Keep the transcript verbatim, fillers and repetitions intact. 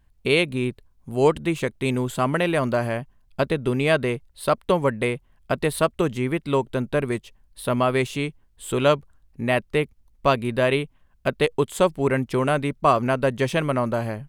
ਇਹ ਗੀਤ ਵੋਟ ਦੀ ਸ਼ਕਤੀ ਨੂੰ ਸਾਹਮਣੇ ਲਿਆਉਂਦਾ ਹੈ ਅਤੇ ਦੁਨੀਆ ਦੇ ਸਭ ਤੋਂ ਵੱਡੇ ਅਤੇ ਸਭ ਤੋਂ ਜੀਵਿਤ ਲੋਕਤੰਤਰ ਵਿੱਚ ਸਮਾਵੇਸ਼ੀ, ਸੁਲਭ, ਨੈਤਿਕ, ਭਾਗੀਦਾਰੀ ਅਤੇ ਉਤਸਵਪੂਰਣ ਚੋਣਾਂ ਦੀ ਭਾਵਨਾ ਦਾ ਜਸ਼ਨ ਮਨਾਉਂਦਾ ਹੈ।